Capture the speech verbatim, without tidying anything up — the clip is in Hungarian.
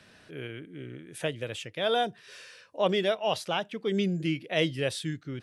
ö, ö, fegyveresek ellen, amire azt látjuk, hogy mindig egyre szűkült